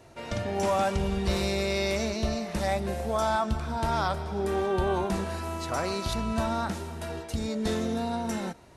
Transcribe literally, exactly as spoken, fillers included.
วันนี้แห่งความภาคภูมิชัยชนะที่เหนือ